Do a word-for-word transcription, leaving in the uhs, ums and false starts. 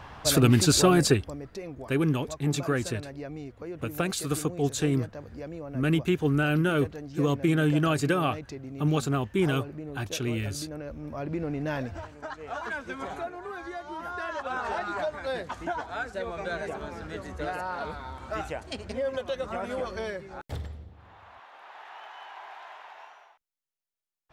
for them in society. They were not integrated. But thanks to the football team, many people now know who Albino United are and what an albino actually is.